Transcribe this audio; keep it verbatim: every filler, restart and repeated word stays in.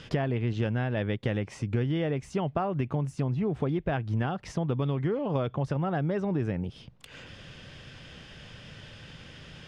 Cal et régional avec Alexis Goyer. Alexis, on parle des conditions de vie au foyer Père Guinard qui sont de bon augure concernant la maison des aînés.